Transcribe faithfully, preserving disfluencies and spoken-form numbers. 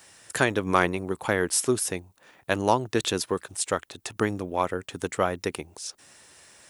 This kind of mining required sluicing, and long ditches were constructed to bring the water to the dry diggings.